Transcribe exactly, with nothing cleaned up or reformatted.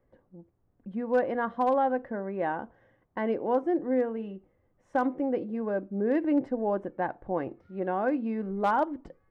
you were in a whole other career and it wasn't really something that you were moving towards at that point. You know, you loved